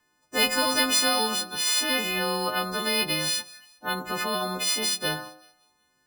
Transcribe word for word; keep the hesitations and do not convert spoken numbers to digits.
They call themselves the studio and the ladies, and perform sister.